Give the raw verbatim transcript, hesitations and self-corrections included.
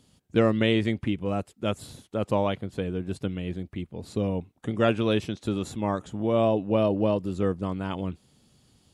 they're amazing people. That's that's that's all I can say. They're just amazing people. So congratulations to the Smarks. Well, well, well deserved on that one.